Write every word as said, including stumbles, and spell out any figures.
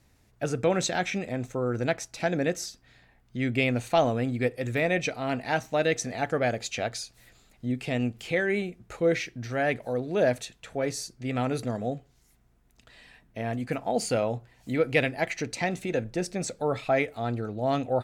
As a bonus action, and for the next ten minutes, you gain the following. You get advantage on athletics and acrobatics checks. You can carry, push, drag, or lift twice the amount as normal. And you can also you get an extra ten feet of distance or height on your long or